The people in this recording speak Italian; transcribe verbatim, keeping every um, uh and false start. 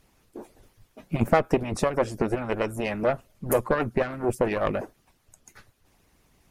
Infatti l'incerta situazione dell'azienda bloccò il piano industriale.